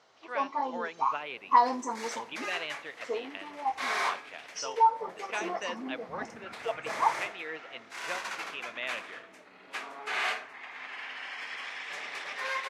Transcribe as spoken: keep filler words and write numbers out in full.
stress or anxiety? I'll give you that answer at the end of the podcast. So this guy says, I've worked for this company for ten years and just became a manager.